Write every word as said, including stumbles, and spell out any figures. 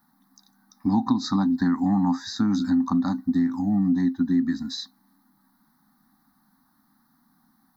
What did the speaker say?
Locals select their own officers and conduct their own day-to-day business.